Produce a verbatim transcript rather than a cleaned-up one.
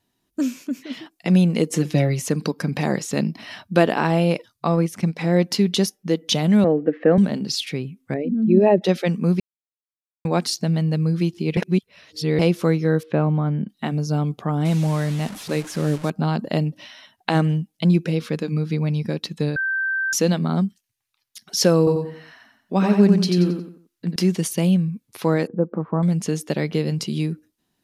I mean, it's a very simple comparison, but I always compare it to just the general, the film industry, right? Mm-hmm. You have different movies, watch them in the movie theater. We pay for your film on Amazon Prime or Netflix or whatnot, and um, and you pay for the movie when you go to the cinema. So why, why wouldn't you do the same for the performances that are given to you?